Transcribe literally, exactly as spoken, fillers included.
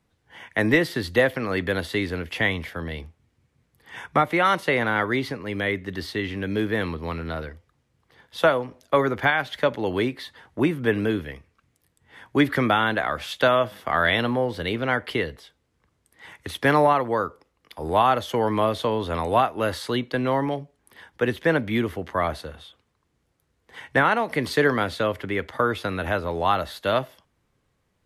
And this has definitely been a season of change for me. My fiance and I recently made the decision to move in with one another. So, over the past couple of weeks, we've been moving. We've combined our stuff, our animals, and even our kids. It's been a lot of work, a lot of sore muscles, and a lot less sleep than normal, but it's been a beautiful process. Now, I don't consider myself to be a person that has a lot of stuff.